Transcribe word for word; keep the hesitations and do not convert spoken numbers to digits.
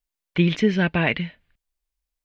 Deltidsarbejde